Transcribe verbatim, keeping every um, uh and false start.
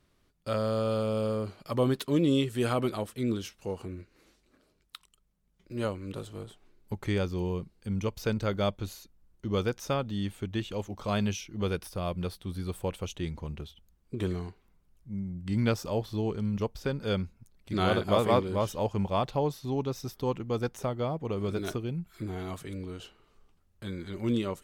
Äh, aber mit Uni, wir haben auf Englisch gesprochen. Ja, das war's. Okay, also im Jobcenter gab es Übersetzer, die für dich auf Ukrainisch übersetzt haben, dass du sie sofort verstehen konntest. Genau. Ging das auch so im Jobcenter? Ähm, Nein, war, war, war, war es auch im Rathaus so, dass es dort Übersetzer gab oder Übersetzerinnen? Nein, Nein auf Englisch. In, in Uni auf